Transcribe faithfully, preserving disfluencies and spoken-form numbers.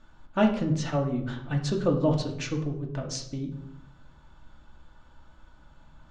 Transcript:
I can tell you, I took a lot of trouble with that speech.